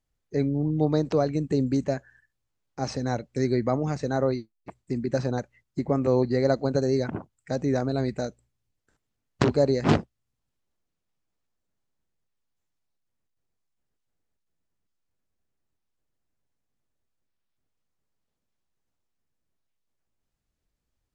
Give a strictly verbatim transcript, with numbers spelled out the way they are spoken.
en un momento alguien te invita a cenar, te digo, y vamos a cenar hoy, te invita a cenar, y cuando llegue la cuenta te diga, Katy, dame la mitad, ¿tú qué harías?